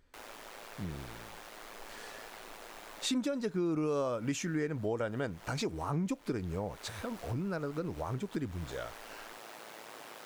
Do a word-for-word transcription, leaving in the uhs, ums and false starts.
음. 심지어 이제 그 리슐리에는 뭘 하냐면 당시 왕족들은요, 참 어느 나라든 왕족들이 문제야.